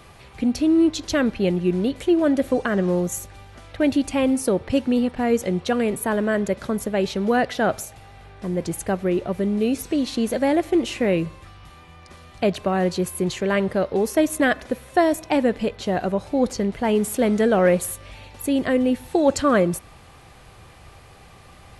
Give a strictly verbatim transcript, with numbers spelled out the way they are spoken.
continue to champion uniquely wonderful animals. twenty ten saw pygmy hippos and giant salamander conservation workshops, and the discovery of a new species of elephant shrew. Edge biologists in Sri Lanka also snapped the first ever picture of a Houghton plain slender loris, seen only four times